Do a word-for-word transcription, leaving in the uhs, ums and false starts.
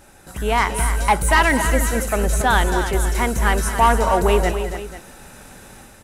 P S At Saturn's distance from the Sun, which is ten times farther away than